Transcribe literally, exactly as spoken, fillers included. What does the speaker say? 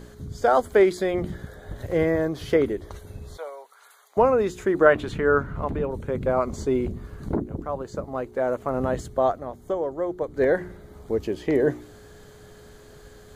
south facing and shaded. So one of these tree branches here, I'll be able to pick out and see, you know, probably something like that. I find a nice spot and I'll throw a rope up there, which is here.